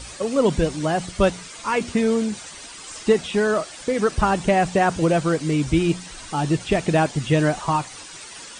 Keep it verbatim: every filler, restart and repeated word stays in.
a little bit less, but iTunes, Stitcher, favorite podcast app, whatever it may be, uh, just check it out, Degenerate Hawk